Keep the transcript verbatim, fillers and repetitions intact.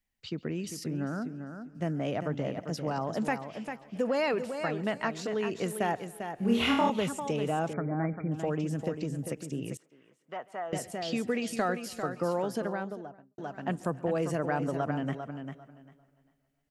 puberty, puberty sooner, sooner than they ever did ever as did well. As in, well. Fact, in fact, the way I would frame it actually, actually is, that is that we have all this data from the nineteen forties and fifties and sixties that says, that says puberty, puberty starts, starts for girls, girls at around eleven, eleven and for boys, and for at around eleven and a half.